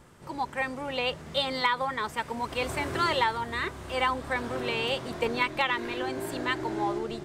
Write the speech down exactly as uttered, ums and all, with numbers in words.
Como crème brûlée en la dona, o sea, como que el centro de la dona era un crème brûlée y tenía caramelo encima como durito.